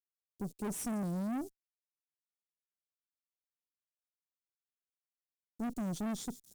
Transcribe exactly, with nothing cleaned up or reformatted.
Porque senão... Então, gente,